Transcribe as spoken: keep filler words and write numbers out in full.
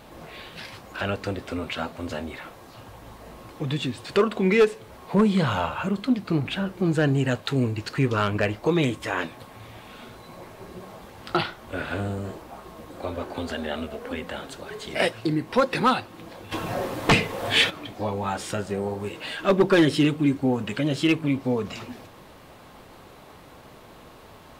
hano tundi tuntu nshaka kunzanira udukize tutari twumbwiye se hoya hari utundi tuntu nshaka kunzanira tundi twibanga rikomeye cyane ah aha kwamba kunzanira no dupuri dance wakira eh imipote man wa wasaze wowe abo kanyashyire kuri kode kanyashyire kuri kode